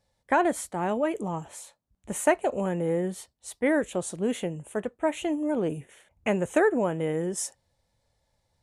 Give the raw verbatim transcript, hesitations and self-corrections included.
Goddess Style Weight Loss. The second one is Spiritual Solution for Depression Relief. And the third one is